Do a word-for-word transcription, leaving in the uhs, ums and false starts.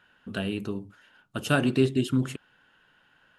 बताइए तो। अच्छा, रितेश देशमुख।